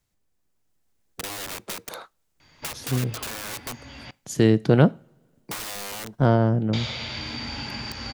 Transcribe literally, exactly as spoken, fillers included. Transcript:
Sí. Sí, ¿tú no? Ah, no.